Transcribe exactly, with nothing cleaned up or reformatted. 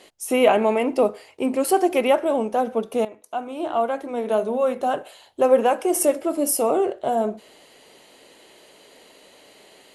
Sí, al momento. Incluso te quería preguntar, porque a mí, ahora que me gradúo y tal, la verdad que ser profesor, eh,